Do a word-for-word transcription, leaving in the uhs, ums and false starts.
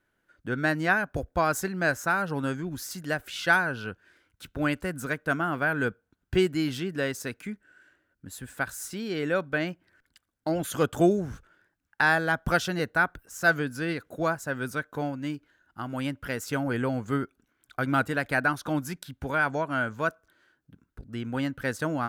De manière pour passer le message, on a vu aussi de l'affichage qui pointait directement vers le P D G de la S A Q, M. Farcy. Et là, ben, on se retrouve à la prochaine étape. Ça veut dire quoi? Ça veut dire qu'on est en moyen de pression et là, on veut augmenter la cadence. Qu'on dit qu'il pourrait avoir un vote pour des moyens de pression